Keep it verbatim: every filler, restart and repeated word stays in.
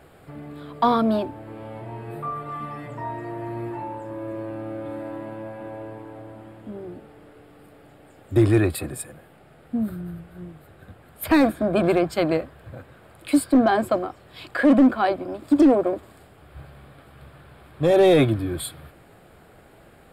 Amin. Deli reçeli seni. Hmm. Sensin deli reçeli. Küstüm ben sana. Kırdın kalbimi. Gidiyorum. Nereye gidiyorsun?